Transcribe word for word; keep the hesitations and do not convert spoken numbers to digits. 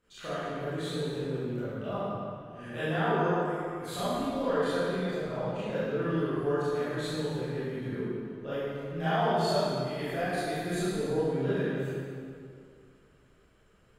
tracking every single thing that we've ever done. And now we're, some people are accepting a technology that literally records every single thing that you do. Like, now all of a sudden, if that's if this is the world we live in, if